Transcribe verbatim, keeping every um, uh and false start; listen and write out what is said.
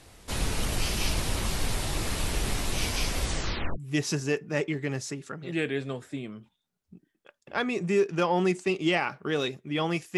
this is it that you're going to see from him. Yeah, there's no theme. I mean, the the only thing, yeah, really, the only thing